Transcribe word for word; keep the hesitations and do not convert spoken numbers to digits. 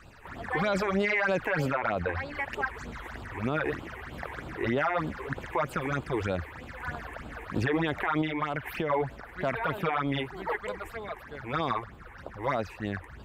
Urmează o mie, ale też da radę. A ile płaci? No, ja płacę w naturze. Ziemniakami, markwią, kartoflami. No, właśnie.